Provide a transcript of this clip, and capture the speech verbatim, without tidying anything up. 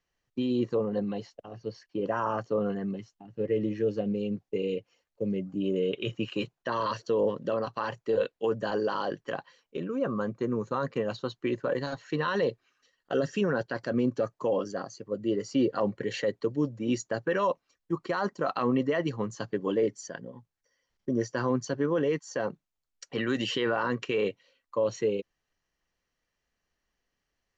partito, non è mai stato schierato, non è mai stato religiosamente, come dire, etichettato da una parte o dall'altra. E lui ha mantenuto anche nella sua spiritualità finale alla fine un attaccamento a cosa? Si può dire sì, a un precetto buddista, però più che altro a un'idea di consapevolezza, no? Quindi questa consapevolezza, e lui diceva anche cose